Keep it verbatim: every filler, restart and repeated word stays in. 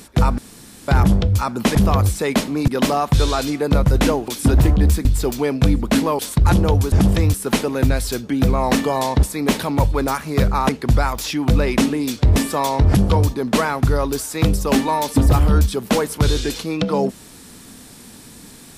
I've been, I've been thinking thoughts take me, your love, feel I need another dose. Addicted to, to when we were close. I know it's things, a feeling that should be long gone. Seem to come up when I hear I think about you lately. Song, golden brown girl, it seems so long since I heard your voice. Where did the king go?